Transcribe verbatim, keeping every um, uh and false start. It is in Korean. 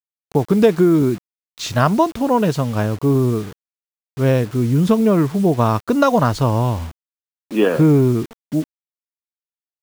근데 그 지난번 토론에서인가요? 그 왜 그 윤석열 후보가 끝나고 나서 예. 그 우,